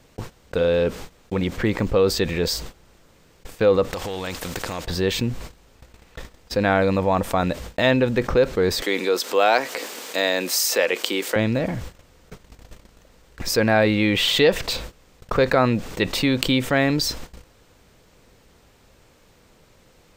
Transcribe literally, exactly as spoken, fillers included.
the when you pre-composed it, it just filled up the whole length of the composition. So now I'm going to want to find the end of the clip where the screen goes black and set a keyframe there. So now you use Shift, click on the two keyframes,